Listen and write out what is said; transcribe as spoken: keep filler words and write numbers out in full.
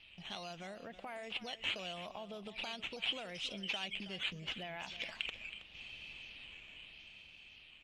however, requires wet soil, although the plants will flourish in dry conditions thereafter.